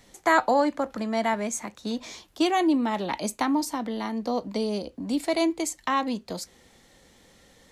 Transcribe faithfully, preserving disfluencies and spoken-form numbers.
Está hoy por primera vez aquí, quiero animarla. Estamos hablando de diferentes hábitos.